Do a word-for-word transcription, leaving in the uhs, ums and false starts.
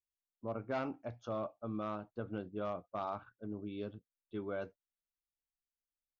Morgan eto yma defnyddio bach yn wir diwedd